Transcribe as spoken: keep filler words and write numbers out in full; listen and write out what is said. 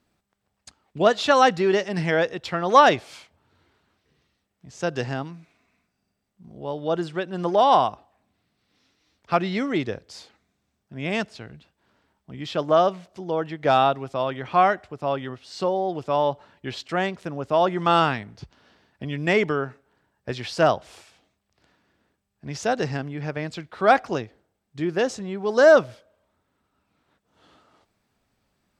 What shall I do to inherit eternal life? He said to him, Well, what is written in the law? How do you read it? And he answered, Well, you shall love the Lord your God with all your heart, with all your soul, with all your strength, and with all your mind, and your neighbor as yourself. And he said to him, You have answered correctly. Do this and you will live.